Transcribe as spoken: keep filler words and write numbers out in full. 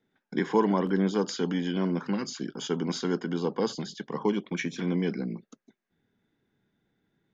Реформа Организации Объединенных Наций, особенно Совета Безопасности, проходит мучительно медленно.